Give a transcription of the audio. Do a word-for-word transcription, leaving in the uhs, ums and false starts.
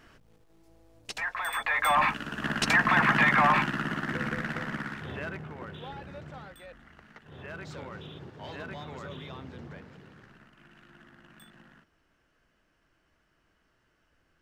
Steer clear for takeoff. Steer clear for takeoff. Set a course. Fly to the target. Set a Sir, course. All Set the bombers are rearmed and ready.